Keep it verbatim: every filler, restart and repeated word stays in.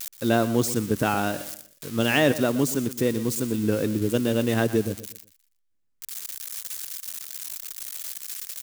لا مسلم بتاع، ما انا عارف، لا مسلم التاني، مسلم اللي, اللي بيغني اغاني هاديه ده.